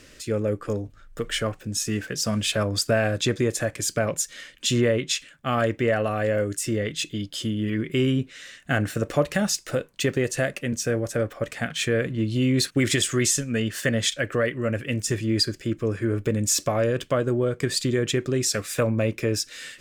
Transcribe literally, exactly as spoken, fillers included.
to your local bookshop and see if it's on shelves there. Ghibliotheque is spelt G H I B L I O T H E Q U E. And for the podcast, put Ghibliotheque into whatever podcatcher you use. We've just recently finished a great run of interviews with people who have been inspired by the work of Studio Ghibli, so filmmakers